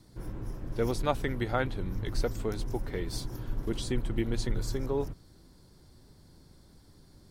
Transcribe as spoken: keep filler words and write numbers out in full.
There was nothing behind him except for his bookcase, which seemed to be missing a single